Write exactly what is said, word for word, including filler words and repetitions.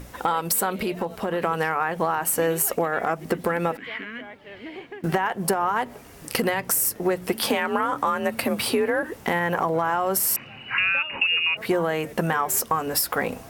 Um, some people put it on their eyeglasses or up the brim of that dot connects with the camera on the computer and allows to manipulate the mouse on the screen.